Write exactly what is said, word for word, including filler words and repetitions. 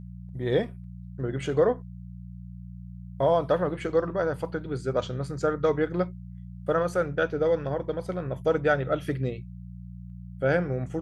بايه؟ ما بيجيبش ايجاره. اه انت عارف ما بيجيبش ايجاره بقى الفتره دي بالذات عشان مثلا سعر الدواء بيغلى. فانا مثلا بعت دواء النهارده مثلا نفترض يعني ب ألف جنيه، فاهم؟ والمفروض